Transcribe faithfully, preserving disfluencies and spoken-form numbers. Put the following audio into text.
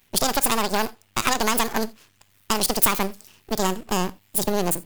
Wir stehen in Kürze in einer Region, alle gemeinsam um eine bestimmte Zahl von Mitgliedern äh, sich bemühen müssen.